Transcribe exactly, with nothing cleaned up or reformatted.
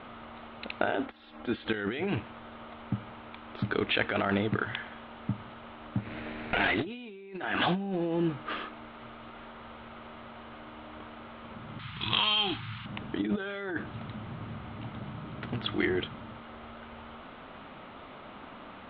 That's disturbing. Let's go check on our neighbor. Eileen, I'm home. Hello? Are you there? That's weird.